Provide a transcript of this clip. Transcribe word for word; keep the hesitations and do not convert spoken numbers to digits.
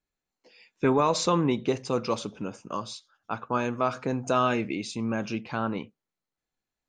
Fe welsom ni guto dros y penwythnos, ac mae e'n fachgen da i fi sy'n medru canu.